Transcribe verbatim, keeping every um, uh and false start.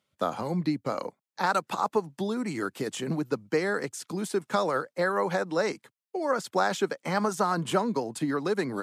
The Home Depot. Add a pop of blue to your kitchen with the Behr exclusive color Arrowhead Lake, or a splash of Amazon Jungle to your living room.